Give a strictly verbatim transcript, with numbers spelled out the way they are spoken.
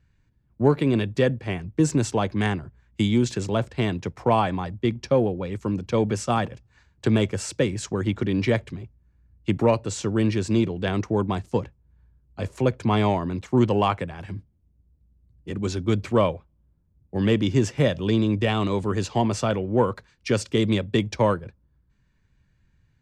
Working in a deadpan, businesslike manner, he used his left hand to pry my big toe away from the toe beside it, to make a space where he could inject me. He brought the syringe's needle down toward my foot. I flicked my arm and threw the locket at him. It was a good throw. Or maybe his head, leaning down over his homicidal work, just gave me a big target.